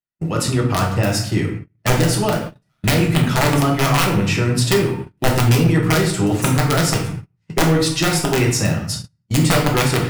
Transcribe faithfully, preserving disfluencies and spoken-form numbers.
What's in your podcast queue? And guess what? Now you can call them on your auto insurance too, with the Name Your Price tool from Progressive. It works just the way it sounds. You tell Progressive